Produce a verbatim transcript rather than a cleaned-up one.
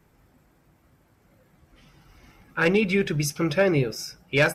I need you to be spontaneous. Yes?